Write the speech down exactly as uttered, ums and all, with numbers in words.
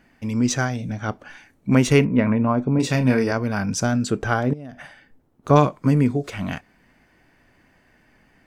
อันนี้ไม่ใช่นะครับไม่ใช่อย่างน้อยๆก็ไม่ใช่ในระยะเวลาสั้นสุดท้ายเนี่ยก็ไม่มีคู่แข่งอ่ะ